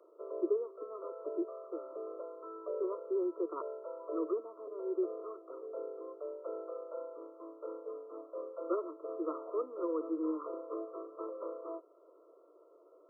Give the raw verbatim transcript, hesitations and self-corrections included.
秀吉の町一世、東へ行けば信長のいる京都へ。我が敵は本能寺にある。